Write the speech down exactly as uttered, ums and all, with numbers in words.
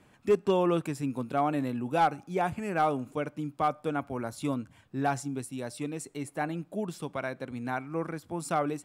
de todos los que se encontraban en el lugar y ha generado un fuerte impacto en la población. Las investigaciones están en curso para determinar los responsables